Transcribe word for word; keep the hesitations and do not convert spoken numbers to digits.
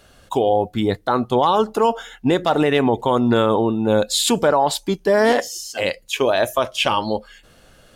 copi e tanto altro. Ne parleremo con un super ospite, yes. E cioè facciamo